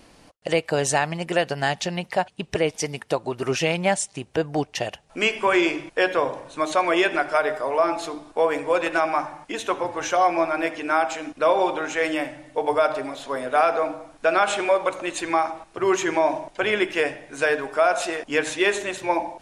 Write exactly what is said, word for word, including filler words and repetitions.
rekao je zamjenik gradonačelnika i predsjednik tog udruženja Stipe Bučar. Mi koji, eto, smo samo jedna karika u lancu ovim godinama, isto pokušavamo na neki način da ovo udruženje obogatimo svojim radom, da našim obrtnicima pružimo prilike za edukacije, jer svjesni smo